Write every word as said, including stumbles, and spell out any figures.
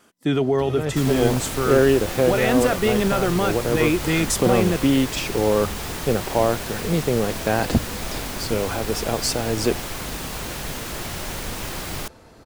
through the world of nice two moons for what ends up being another month. They they explain that the beach or in a park or anything like that. So have this outside zip